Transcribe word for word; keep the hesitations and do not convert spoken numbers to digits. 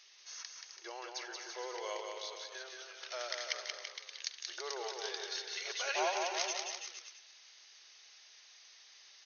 Going through photo albums of him, uh, the good old days. See you, buddy.